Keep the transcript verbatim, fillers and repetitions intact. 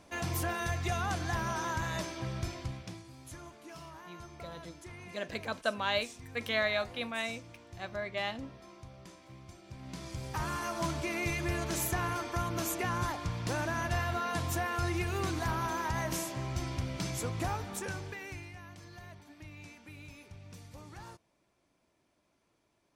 You gonna do? You gonna pick up the mic, the karaoke mic, ever again? I will give you the sound from the sky, but I never tell you lies. So come to me.